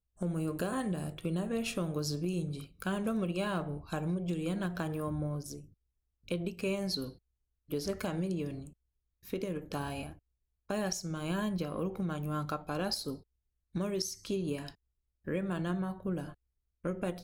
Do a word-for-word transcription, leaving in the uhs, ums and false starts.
Omu Uganda twine abeshongozi bingi kandi omuri abo harimu Juliana Kanyomozi, Eddy Kenzo, Jose Chameleon, Fire Rutaya, Pius Mayanja orukumanywa nka Paraso, Maurice Kirya, Rema Namakula, Robert